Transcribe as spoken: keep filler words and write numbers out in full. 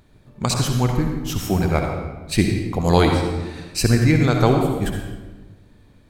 Más que su muerte, su funeral. Sí, como lo oís. Se metía en el ataúd y